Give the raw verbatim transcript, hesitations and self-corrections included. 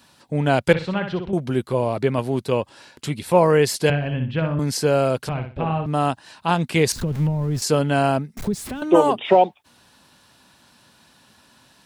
un personaggio pubblico. Abbiamo avuto Twiggy Forrest, Ellen Jones, uh, Clive Palmer, anche Scott Morrison. Uh, quest'anno Donald Trump.